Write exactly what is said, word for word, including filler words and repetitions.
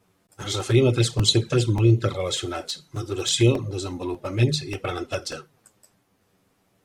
Ens referim a tres conceptes molt interrelacionats: maduració, desenvolupament i aprenentatge.